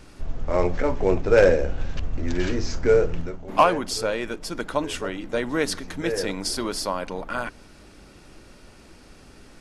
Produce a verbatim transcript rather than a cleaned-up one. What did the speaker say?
En cas contraire, I would say that, to the contrary, they risk committing suicidal acts.